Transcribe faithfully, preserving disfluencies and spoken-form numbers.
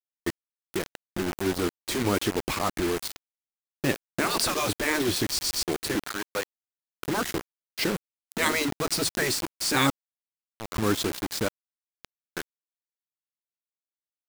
yeah, it was a, too much of a popular hit. And also those bands were successful too, like commercial. Sure. Yeah, I mean, let's just face it, sound commercially successful.